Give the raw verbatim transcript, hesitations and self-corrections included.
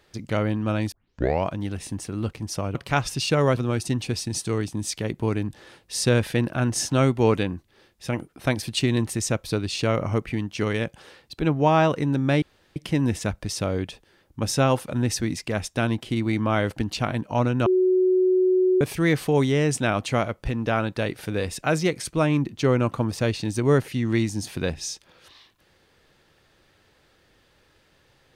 How's it going? My name's What, and you listen to the Look Inside podcast, the show where I have the most interesting stories in skateboarding, surfing and snowboarding. So thanks for tuning into this episode of the show. I hope you enjoy it. It's been a while in the making this episode. Myself and this week's guest, Danny Kiwi Meyer, have been chatting on and off for three or four years now, trying to pin down a date for this. As he explained during our conversations, there were a few reasons for this.